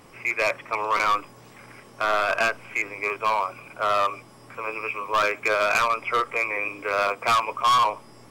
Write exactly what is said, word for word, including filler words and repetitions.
see that to come around uh, as the season goes on. Um, some individuals like uh, Alan Turpin and uh, Kyle McConnell